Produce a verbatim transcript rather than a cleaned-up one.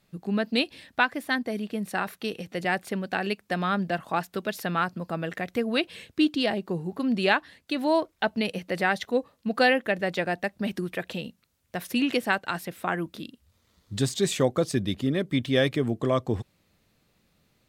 हुकूमत ने पाकिस्तान तहरीक इंसाफ के एहतजाज से मुतालिक तमाम दरख्वास्तों पर समाअत मुकम्मल करते हुए पीटीआई को हुक्म दिया कि वो अपने एहतजाज को मुकर्रर करदा जगह तक महदूद रखें। तफसील के साथ आसिफ फारूकी। जस्टिस शौकत सिद्दीकी ने पीटीआई के वकला को